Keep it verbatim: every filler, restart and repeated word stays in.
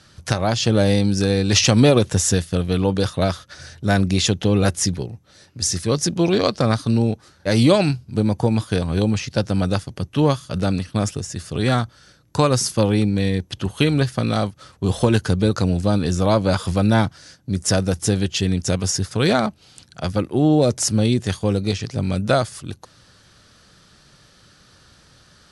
המטרה שלהם זה לשמר את הספר ולא בהכרח להנגיש אותו לציבור. בספריות ציבוריות אנחנו היום במקום אחר, היום בשיטת המדף הפתוח, אדם נכנס לספרייה, כל הספרים פתוחים לפניו, הוא יכול לקבל כמובן עזרה והכוונה מצד הצוות שנמצא בספרייה, אבל הוא עצמאית יכול לגשת למדף,